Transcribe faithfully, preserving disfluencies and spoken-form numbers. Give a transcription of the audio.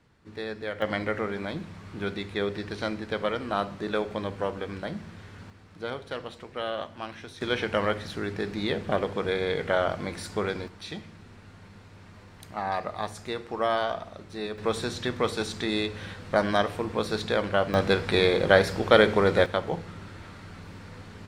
দিতে দেওয়াটা ম্যান্ডেটরি নাই, যদি কেউ দিতে চান দিতে পারেন, না দিলেও কোনো প্রবলেম নাই। যাই হোক, চার পাঁচ টুকরা মাংস ছিল, সেটা আমরা খিচুড়িতে দিয়ে ভালো করে এটা মিক্স করে নিচ্ছি। আর আজকে পুরা যে প্রসেসটি প্রসেসটি রান্নার ফুল প্রসেসটি আমরা আপনাদেরকে রাইস কুকারে করে দেখাবো।